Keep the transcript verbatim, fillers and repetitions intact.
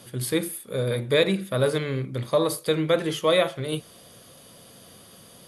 في الصيف آه، اجباري، فلازم بنخلص الترم بدري شويه عشان ايه